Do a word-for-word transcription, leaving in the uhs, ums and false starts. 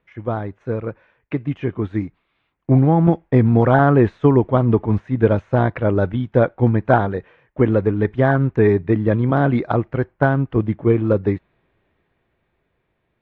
Schweitzer, che dice così: un uomo è morale solo quando considera sacra la vita come tale, quella delle piante e degli animali altrettanto di quella dei